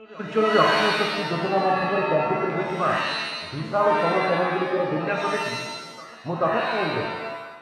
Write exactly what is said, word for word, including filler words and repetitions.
ଅଞ୍ଚଳରେ ଅକ୍ଷୟ ଶକ୍ତି ଯୋଜନା ମାଧ୍ୟମରେ କାର୍ଯ୍ୟକାରୀ ହେଉଥିବା ବିଶାଳ ସୌର ପବନଗୁଡ଼ିକର ବିନ୍ୟାସ ଦେଖି ମୁଁ ତଥାପି କହିଲି